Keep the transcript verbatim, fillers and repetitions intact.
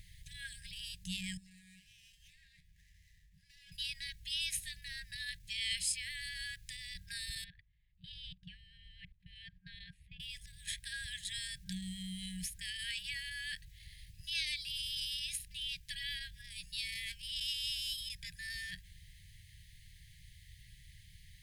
Не написано на пещерно, идет под нас Илушка жидовская. Ни лист, ни травы не видно.